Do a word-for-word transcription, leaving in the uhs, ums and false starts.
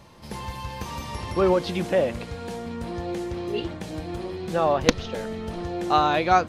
Wait, what did you pick? Me? No, hipster. Uh, I got